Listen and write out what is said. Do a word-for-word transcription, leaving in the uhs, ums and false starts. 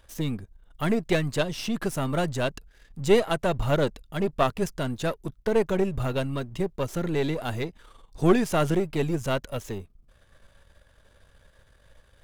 सिंग आणि त्यांच्या शीख साम्राज्यात, जे आता भारत आणि पाकिस्तानच्या उत्तरेकडील भागांमध्ये पसरलेले आहे, होळी साजरी केली जात असे.